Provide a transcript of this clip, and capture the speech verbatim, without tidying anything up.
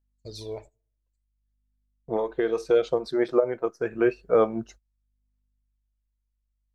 Also, Okay, das ist ja schon ziemlich lange tatsächlich. Ähm,